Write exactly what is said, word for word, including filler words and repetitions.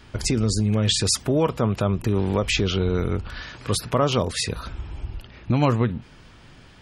Активно занимаешься спортом, там ты вообще же просто поражал всех. Ну, может быть,